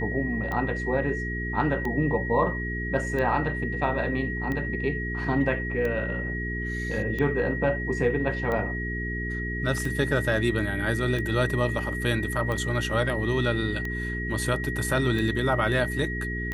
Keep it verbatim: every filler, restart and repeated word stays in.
هجوم، عندك سواريز، عندك هجوم جبار، بس عندك في الدفاع بقى مين؟ عندك بيكيه، عندك آه، آه، جوردي ألبا، وسايبين لك شوارع. نفس الفكرة تقريبا. يعني عايز اقول لك دلوقتي برضه حرفيا دفاع برشلونة شوارع، ولولا ال- مصيدة التسلل اللي بيلعب عليها فليك